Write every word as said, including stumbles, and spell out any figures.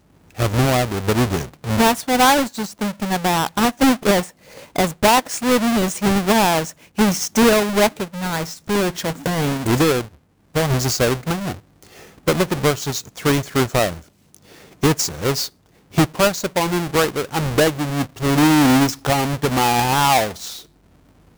have no idea, but he did. That's what I was just thinking about. I think as as backslidden as he was, he still recognized spiritual things. He did. Well, he's a saved man. But look at verses three through five. It says, he pressed upon them greatly, I'm begging you, please come to my house.